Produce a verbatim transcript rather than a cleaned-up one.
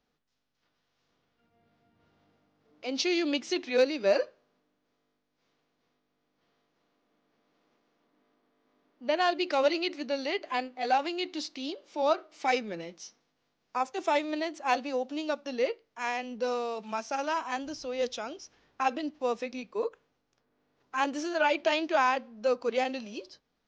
Ensure you mix it really well. Then I'll be covering it with a lid and allowing it to steam for five minutes. After five minutes, I'll be opening up the lid and the masala and the soya chunks have been perfectly cooked. And this is the right time to add the coriander leaves.